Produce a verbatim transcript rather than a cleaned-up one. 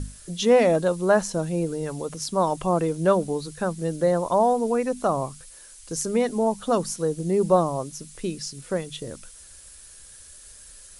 Jed of Lesser Helium, with a small party of nobles, accompanied them all the way to Thark to cement more closely the new bonds of peace and friendship.